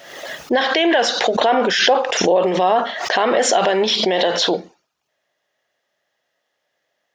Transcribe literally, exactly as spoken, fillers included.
Nachdem das Programm gestoppt worden war, kam es aber nicht mehr dazu.